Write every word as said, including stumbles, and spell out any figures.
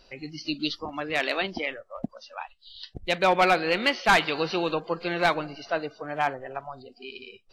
che distribuiscono materiale Vangelo, cose varie. Vi abbiamo parlato del messaggio, così ho avuto opportunità quando c'è stato il funerale della moglie di